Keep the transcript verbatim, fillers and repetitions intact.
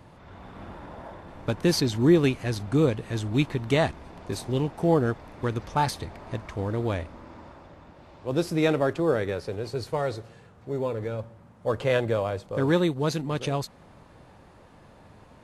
But this is really as good as we could get, this little corner where the plastic had torn away. Well, this is the end of our tour, I guess, and this is as far as we want to go, or can go, I suppose. There really wasn't much else